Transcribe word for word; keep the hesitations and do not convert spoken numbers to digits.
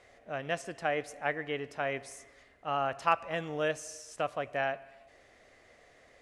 uh, nested types, aggregated types, uh, top N lists, stuff like that.